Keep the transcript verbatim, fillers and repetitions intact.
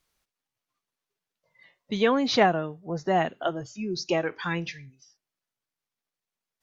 The only shadow was that of a few scattered pine trees.